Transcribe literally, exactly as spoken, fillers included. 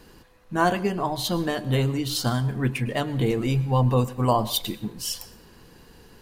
Madigan also met Daly's son, Richard M. Daly, while both were law students.